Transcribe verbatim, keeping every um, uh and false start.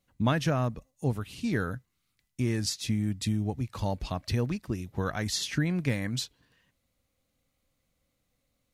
My job over here is to do what we call Poptail Weekly, where I stream games